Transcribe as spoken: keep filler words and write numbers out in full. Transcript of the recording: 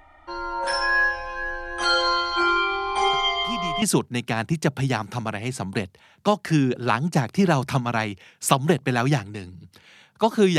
ที่ดีที่สุดในการที่จะพยายามทำอะไรให้สำเร็จก็คือหลังจากที่เราทำอะไรสำเร็จไปแล้วอย่างหนึ่งก็คือ